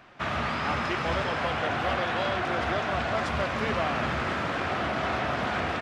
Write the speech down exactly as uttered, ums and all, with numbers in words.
Aquí podemos contemplar el gol desde otra perspectiva.